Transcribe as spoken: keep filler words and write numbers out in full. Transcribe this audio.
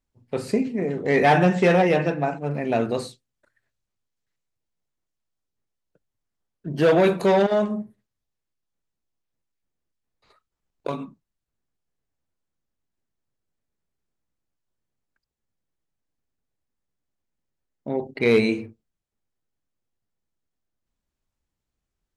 Pues sí, eh, eh, anda en tierra y anda en mar, en las dos. Yo voy con, con, ok.